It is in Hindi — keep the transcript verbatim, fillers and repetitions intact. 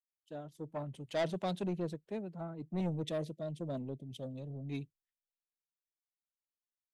चार सौ पाँच सौ चार सौ पाँच सौ नहीं कह सकते, बट हाँ इतने ही होंगे, चार सौ पाँच सौ मान लो तुम, सौ यार होंगे ही।